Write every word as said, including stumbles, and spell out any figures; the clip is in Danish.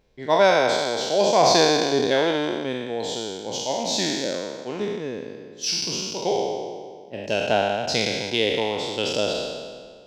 Det kan godt være, at vores forsvar ser lidt ærgerligt ud, men vores, vores offensiv er jo grundlæggende super, super god. Ja, der, der er ting, der fungerer i forhold til Søsters.